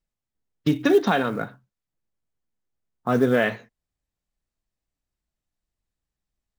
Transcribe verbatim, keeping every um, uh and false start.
Gittin mi Tayland'a? Hadi be.